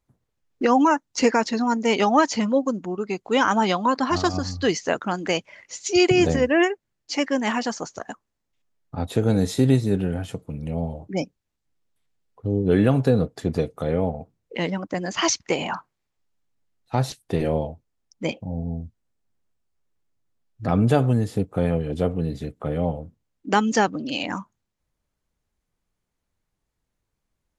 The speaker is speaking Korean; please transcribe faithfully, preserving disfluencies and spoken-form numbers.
영화, 제가 죄송한데, 영화 제목은 모르겠고요. 아마 영화도 하셨을 아, 수도 있어요. 그런데 네. 시리즈를 최근에 하셨었어요. 아, 최근에 시리즈를 하셨군요. 네. 그 연령대는 어떻게 될까요? 연령대는 사십 대예요. 사십 대요. 네. 어, 남자분이실까요? 여자분이실까요? 남자분이에요.